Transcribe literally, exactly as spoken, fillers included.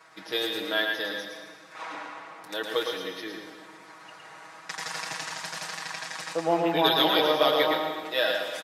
tens and nine tens. And they're pushing me too. The one v one. There's only fucking, yeah.